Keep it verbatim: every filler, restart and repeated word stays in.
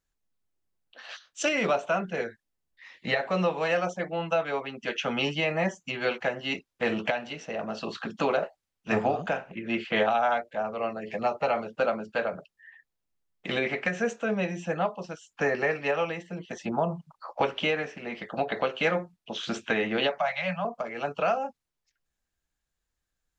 Sí, bastante. Y ya cuando voy a la segunda veo veintiocho mil yenes y veo el kanji, el kanji se llama su escritura, de Ajá. boca. Y dije, ah, cabrón. Y dije, no, espérame, espérame, espérame. Y le dije, ¿qué es esto? Y me dice, no, pues este, lee, ¿ya lo leíste? Le dije, Simón, ¿cuál quieres? Y le dije, ¿cómo que cuál quiero? Pues este, yo ya pagué, ¿no? Pagué la entrada.